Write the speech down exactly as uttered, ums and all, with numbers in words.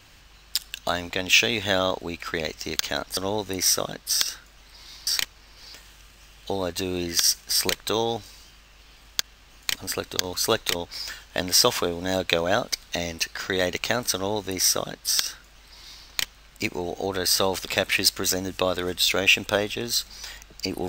I'm going to show you how we create the accounts on all these sites. All I do is select all, unselect all, select all, and the software will now go out and create accounts on all these sites. It will auto solve the captchas presented by the registration pages. It will